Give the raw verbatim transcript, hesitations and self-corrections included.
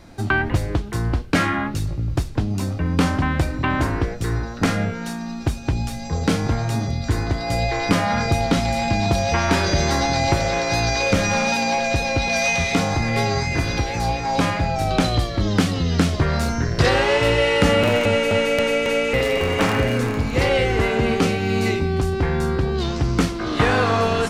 You're